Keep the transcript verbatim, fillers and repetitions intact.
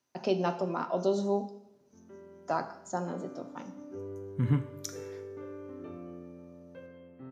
a keď na to má odozvu, tak za nás je to fajn. Mhm.